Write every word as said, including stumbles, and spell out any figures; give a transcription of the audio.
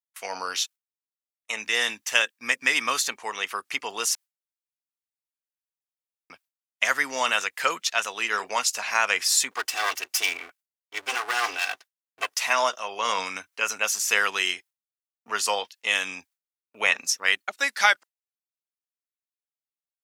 performers. And then to maybe most importantly for people listening, everyone as a coach, as a leader, wants to have a super talented team. You've been around that. But talent alone doesn't necessarily result in wins, right? I think high